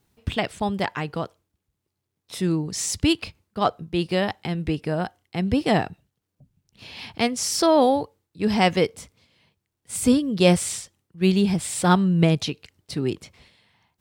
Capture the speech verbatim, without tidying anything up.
platform that I got to speak got bigger and bigger and bigger. And so you have it. Saying yes really has some magic to it.